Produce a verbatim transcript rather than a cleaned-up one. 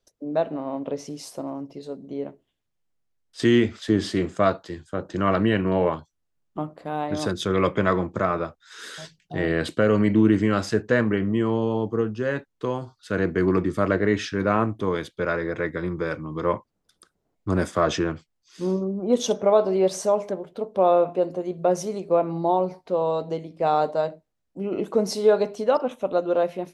D'inverno non resistono, non ti so dire. Sì, sì, sì, infatti, infatti, no, la mia è nuova, Ok, nel oh, senso che l'ho appena comprata. ok. Eh, spero mi duri fino a settembre. Il mio progetto sarebbe quello di farla crescere tanto e sperare che regga l'inverno, però non è facile. Mm, io ci ho provato diverse volte, purtroppo la pianta di basilico è molto delicata. Il il consiglio che ti do per farla durare fino a